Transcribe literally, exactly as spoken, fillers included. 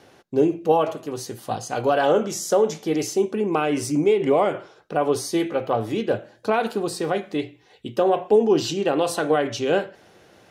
Não importa o que você faça. Agora, a ambição de querer sempre mais e melhor para você, para a tua vida, claro que você vai ter. Então, a Pombogira, a nossa guardiã,